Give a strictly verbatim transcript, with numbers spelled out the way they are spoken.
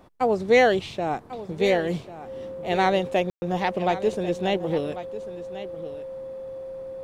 I was very shocked, I was very, very shocked. And I didn't think nothing happened like this in this neighborhood. Like this in this neighborhood.